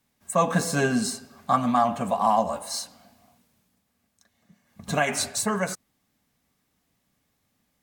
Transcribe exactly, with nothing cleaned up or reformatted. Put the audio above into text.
focuses on the Mount of Olives. Tonight's service